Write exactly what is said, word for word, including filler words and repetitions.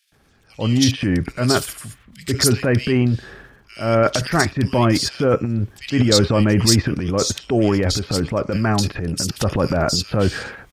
on YouTube, and that's because they've been uh, attracted by certain videos I made recently, like the story episodes, like The Mountain and stuff like that. And so